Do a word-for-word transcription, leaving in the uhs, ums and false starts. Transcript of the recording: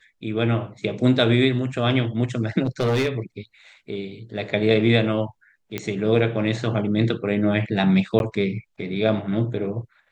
y bueno, si apunta a vivir muchos años, mucho menos todavía, porque eh, la calidad de vida no, que se logra con esos alimentos por ahí no es la mejor que, que digamos, ¿no? Pero